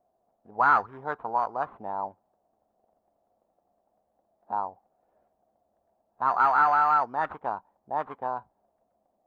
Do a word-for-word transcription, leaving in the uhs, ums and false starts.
Wow, he hurts a lot less now. Ow. Ow, ow, ow, ow, ow, Magicka, Magicka.